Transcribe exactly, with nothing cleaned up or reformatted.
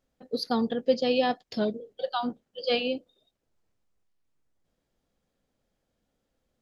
उस काउंटर पे जाइए, आप थर्ड नंबर काउंटर पे जाइए।